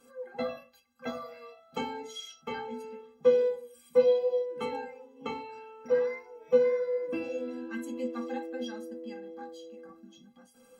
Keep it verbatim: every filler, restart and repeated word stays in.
А теперь поправь, пожалуйста, первые пальчики, как нужно поставить.